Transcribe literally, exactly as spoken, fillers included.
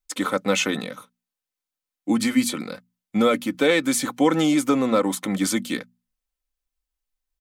отношениях. Удивительно, но о Китае до сих пор не издано на русском языке.